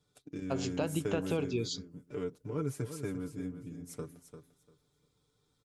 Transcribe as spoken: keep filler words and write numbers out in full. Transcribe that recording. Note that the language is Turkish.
Azıcık Ee, daha diktatör diyorsun. sevmediğim, evet maalesef sevmediğim bir insan.